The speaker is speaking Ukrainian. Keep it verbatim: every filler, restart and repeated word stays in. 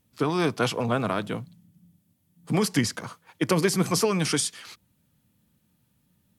Відкрили теж онлайн-радіо. В Мостиськах. І там, здається, у них населення щось